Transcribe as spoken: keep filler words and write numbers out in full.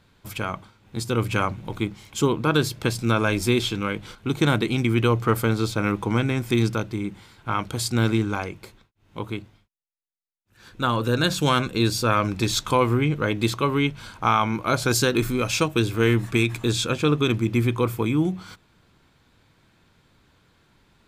child instead of jam. Okay, so that is personalization, right? Looking at the individual preferences and recommending things that they um, personally like. Okay, now the next one is um, discovery, right? Discovery, um, as I said, if your shop is very big, it's actually going to be difficult for you